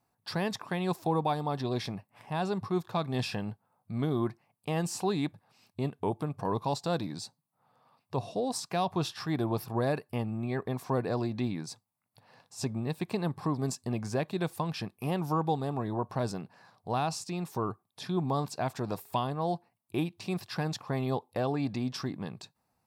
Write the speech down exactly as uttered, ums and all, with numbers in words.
Transcranial photobiomodulation has improved cognition, mood, and sleep in open protocol studies. The whole scalp was treated with red and near-infrared L E Ds. Significant improvements in executive function and verbal memory were present, lasting for two months after the final eighteenth transcranial L E D treatment.